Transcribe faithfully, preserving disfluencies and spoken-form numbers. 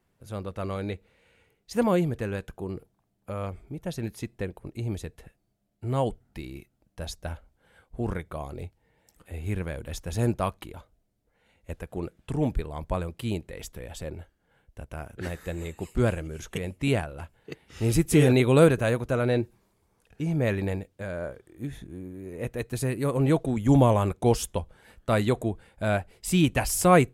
se on tota noin, niin sitä mä oon ihmetellyt, että kun, ö, mitä se nyt sitten, kun ihmiset nauttii tästä hurrikaani hirveydestä sen takia, että kun Trumpilla on paljon kiinteistöjä sen tätä, näiden niinku pyörämyrskyjen tiellä, niin sitten siihen niinku löydetään joku tällainen ihmeellinen, että, että se on joku Jumalan kosto tai joku äh, siitä sait